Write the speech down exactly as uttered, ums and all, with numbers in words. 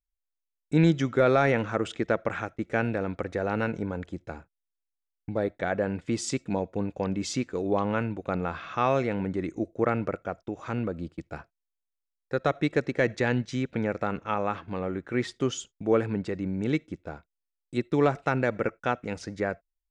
Ini jugalah yang harus kita perhatikan dalam perjalanan iman kita. Baik keadaan fisik maupun kondisi keuangan bukanlah hal yang menjadi ukuran berkat Tuhan bagi kita. Tetapi ketika janji penyertaan Allah melalui Kristus boleh menjadi milik kita, itulah tanda berkat yang sejati